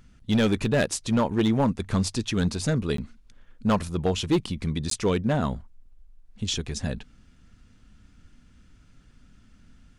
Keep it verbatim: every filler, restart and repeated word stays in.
You know, the cadets do not really want the Constituent Assembly. Not if the Bolsheviki can be destroyed now. He shook his head.